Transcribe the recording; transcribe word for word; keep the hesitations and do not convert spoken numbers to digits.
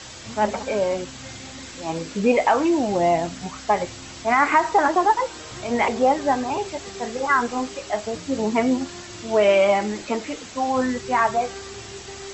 فرق آه، يعني كبير قوي ومختلف. يعني انا حاسه مثلا ان اجيال زمان كانت التربيه عندهم شيء اساسي مهم، وكان في اصول، في عادات